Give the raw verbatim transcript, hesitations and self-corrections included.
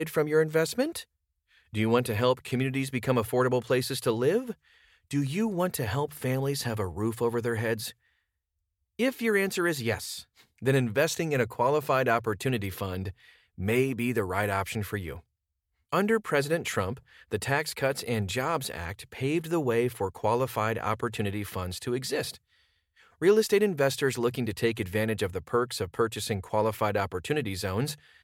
from your investment? Do you want to help communities become affordable places to live? Do you want to help families have a roof over their heads? If your answer is yes, then investing in a qualified opportunity fund may be the right option for you. Under President Trump, the Tax Cuts and Jobs Act paved the way for qualified opportunity funds to exist. Real estate investors looking to take advantage of the perks of purchasing qualified opportunity zones,